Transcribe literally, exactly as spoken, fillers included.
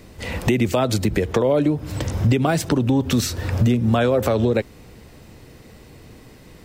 derivados de petróleo, demais produtos de maior valor